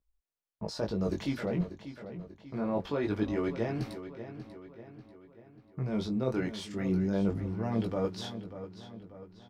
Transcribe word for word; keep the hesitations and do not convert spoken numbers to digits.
I'll set another keyframe, and then I'll play the video again. And there's another extreme then of round about